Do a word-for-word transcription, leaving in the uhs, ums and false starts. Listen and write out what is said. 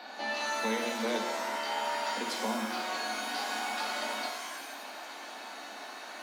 Play it in bed. It's fun.